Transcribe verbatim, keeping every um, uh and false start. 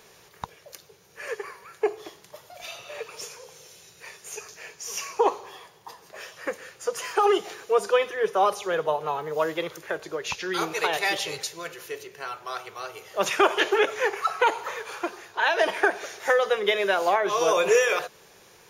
so, so tell me what's going through your thoughts right about now. I mean, while you're getting prepared to go extreme kayak fishing. I'm going to catch a two hundred fifty pound mahi-mahi. I haven't heard, heard of them getting that large. Oh, but... yeah.